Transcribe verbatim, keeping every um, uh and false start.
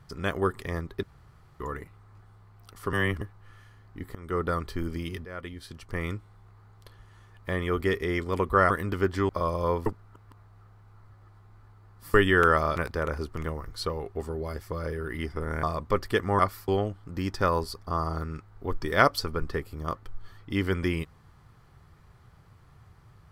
network and authority. From here, you can go down to the data usage pane, and you'll get a little graph for individual of where your uh, net data has been going, so over Wi-Fi or Ethernet. Uh, but to get more full details on what the apps have been taking up, even the